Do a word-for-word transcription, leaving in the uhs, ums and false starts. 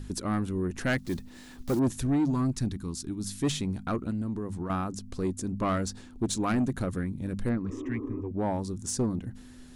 Its arms were retracted, but with three long tentacles it was fishing out a number of rods, plates, and bars which lined the covering and apparently strengthened the walls of the cylinder.